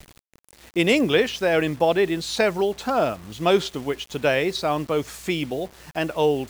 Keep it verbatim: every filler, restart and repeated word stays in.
In English, they're embodied in several terms, most of which today sound both feeble and old